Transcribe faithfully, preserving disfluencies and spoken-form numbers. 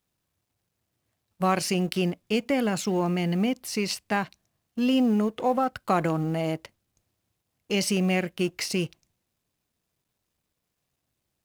Varsinkin Etelä-Suomen metsistä linnut ovat kadonneet. Esimerkiksi